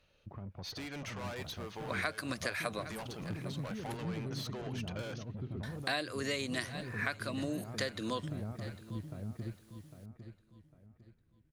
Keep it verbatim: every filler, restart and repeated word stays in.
Stephen tried to avoid وحكمت الحظر by following the scorched earth. الأذينة حكموا تدمر